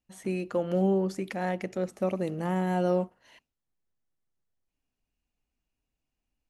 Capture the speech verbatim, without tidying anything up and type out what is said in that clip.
así con música, que todo esté ordenado.